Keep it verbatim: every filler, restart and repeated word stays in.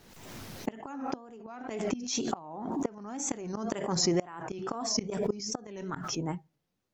Per quanto riguarda il T C O, devono essere inoltre considerati i costi di acquisto delle macchine.